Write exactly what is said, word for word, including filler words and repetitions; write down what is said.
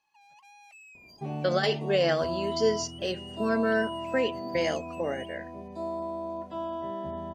The light rail uses a former freight rail corridor.